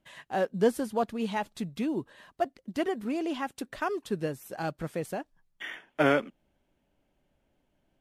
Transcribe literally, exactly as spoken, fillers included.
Uh, this is what we have to do. But did it really have to come to this, uh, Professor? Um,